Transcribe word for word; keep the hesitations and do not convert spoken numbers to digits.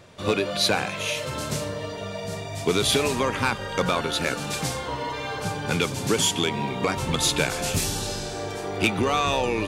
hooded sash, with a silver hat about his head and a bristling black mustache. He growls